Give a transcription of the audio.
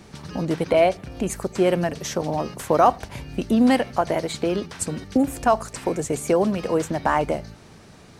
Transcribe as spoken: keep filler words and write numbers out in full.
Und über den diskutieren wir schon mal vorab, wie immer an dieser Stelle zum Auftakt der Session mit unseren beiden